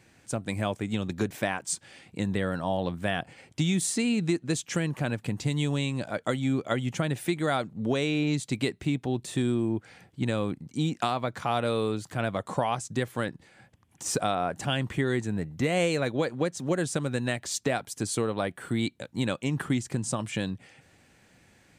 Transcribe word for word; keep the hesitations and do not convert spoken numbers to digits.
something healthy, you know, the good fats in there and all of that. Do you see th- this trend kind of continuing? Are you are you trying to figure out ways to get people to, you know, eat avocados kind of across different uh, time periods in the day? Like, what what's what are some of the next steps to sort of like create, you know, increase consumption?